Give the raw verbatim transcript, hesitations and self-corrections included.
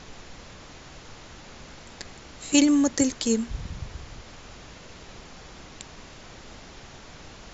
фильм мотыльки